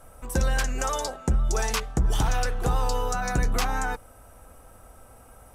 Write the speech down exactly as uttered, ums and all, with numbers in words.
Till I know, wait, I gotta go, I gotta grind.